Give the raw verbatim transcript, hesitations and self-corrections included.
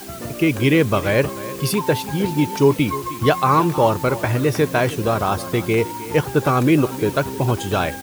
के गिरे बगैर किसी तश्कील की चोटी या आम तौर पर पहले से तयशुदा रास्ते के इख्तितामी नुक्ते तक पहुँच जाए।